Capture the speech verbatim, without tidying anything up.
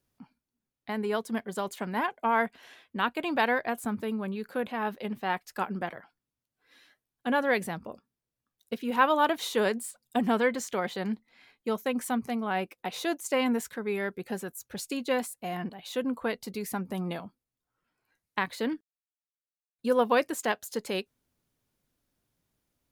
And the ultimate results from that are not getting better at something when you could have, in fact, gotten better. Another example. If you have a lot of shoulds, another distortion, you'll think something like, I should stay in this career because it's prestigious and I shouldn't quit to do something new. Action. You'll avoid the steps to take